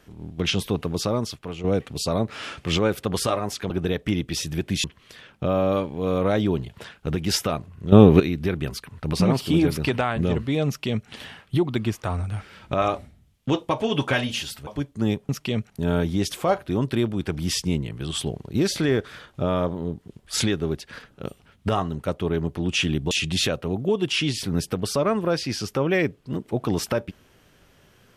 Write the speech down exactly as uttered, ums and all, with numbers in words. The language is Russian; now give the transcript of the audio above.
Большинство табасаранцев проживает, табасаран, проживает в Табасаранском, благодаря переписи две тысячи э, районе, Дагестан, ну, и Дербенском. Табасаранском, Хивске, да, да, Дербенске, юг Дагестана, да. А, вот по поводу количества. Попытные э, есть факт, и он требует объяснения, безусловно. Если э, следовать э, данным, которые мы получили с две тысячи десятого года, численность табасаран в России составляет ну, около ста пятидесяти.